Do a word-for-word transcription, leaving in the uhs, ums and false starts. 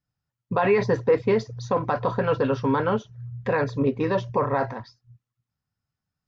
Varias especies son patógenos de los humanos transmitidos por ratas.